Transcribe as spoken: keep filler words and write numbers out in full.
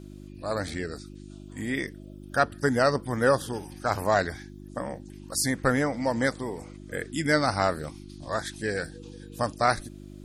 Laranjeiras, e capitaneado por Nelson Carvalho. Então, assim, para mim é um momento é, inenarrável. Eu acho que é fantástico.